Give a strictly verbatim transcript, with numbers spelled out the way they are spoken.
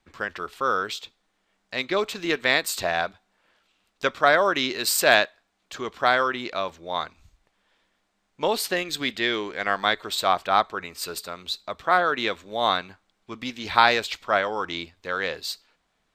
printer first and go to the Advanced tab, the priority is set to a priority of one. Most things we do in our Microsoft operating systems, a priority of one would be the highest priority there is.